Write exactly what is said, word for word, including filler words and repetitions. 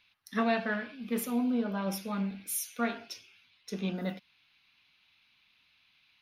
However, this only allows one "sprite" to be manipulated.